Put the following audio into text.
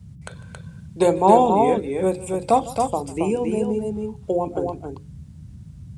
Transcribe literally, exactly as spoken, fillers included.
De manlju wurdt fertocht fan dielnimming oan in